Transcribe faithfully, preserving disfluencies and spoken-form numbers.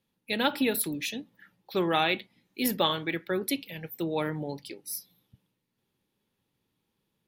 In aqueous solution, chloride is bound by the protic end of the water molecules.